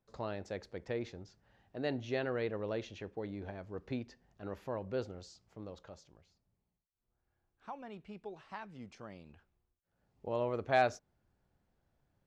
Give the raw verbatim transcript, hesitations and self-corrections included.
clients' expectations, and then generate a relationship where you have repeat and referral business from those customers. How many people have you trained? Well, over the past